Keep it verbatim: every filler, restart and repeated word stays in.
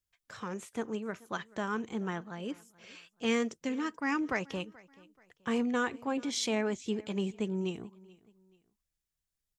constantly reflect on in my life, and they're not groundbreaking. I am not going to share with you anything new.